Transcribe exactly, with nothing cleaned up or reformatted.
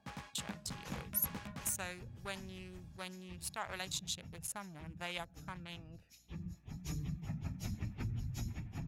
attracted is. So when you when you start a relationship with someone, they are coming